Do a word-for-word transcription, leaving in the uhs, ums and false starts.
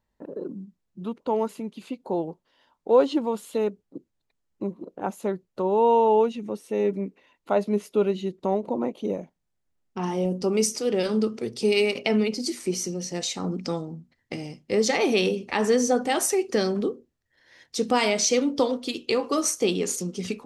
do tom assim que ficou. Hoje você hum, acertou, hoje você faz mistura de tom, como é que é? Ah, eu tô misturando porque é muito difícil você achar um tom. É, eu já errei, às vezes até acertando. Tipo, ai, achei um tom que eu gostei, assim, que ficou